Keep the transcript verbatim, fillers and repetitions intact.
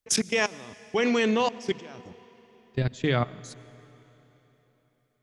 together when we're not together. De aceea